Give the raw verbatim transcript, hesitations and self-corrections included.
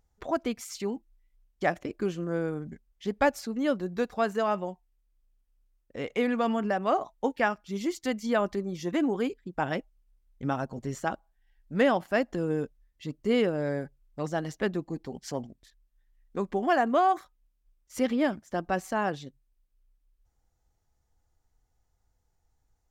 protection qui a fait que je me, j'ai pas de souvenir de deux trois heures avant. Et, et le moment de la mort, aucun. J'ai juste dit à Anthony, je vais mourir, il paraît. Il m'a raconté ça. Mais en fait, euh, j'étais euh, dans un espèce de coton, sans doute. Donc pour moi, la mort, c'est rien, c'est un passage.